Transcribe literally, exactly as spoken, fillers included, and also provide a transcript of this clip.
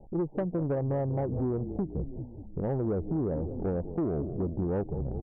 It is something that a man might do in secret, that only a hero or a fool would do openly.